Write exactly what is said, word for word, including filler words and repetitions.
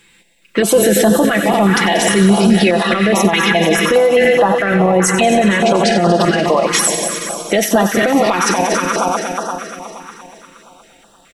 This is a simple microphone test so you can hear how this mic handles clarity, background noise, and the natural tone of my voice. This microphone costs